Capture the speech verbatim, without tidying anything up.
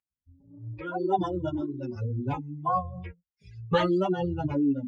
Malla malla malla malla malla malla malla malla